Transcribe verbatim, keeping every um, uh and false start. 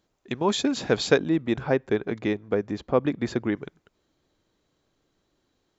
Emotions have sadly been heightened again by this public disagreement.